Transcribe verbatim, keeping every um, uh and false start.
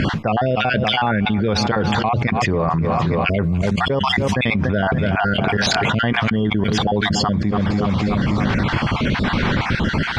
dial down and you go start talking to them, I, I really think that, that there's kind of maybe withholding something.